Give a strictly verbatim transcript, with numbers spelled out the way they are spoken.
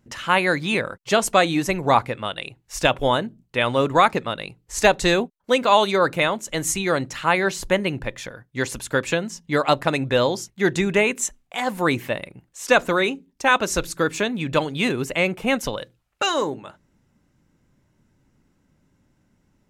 entire year just by using Rocket Money. Step one, download Rocket Money. Step two, link all your accounts and see your entire spending picture, your subscriptions, your upcoming bills, your due dates, everything. Step three, tap a subscription you don't use and cancel it. Boom!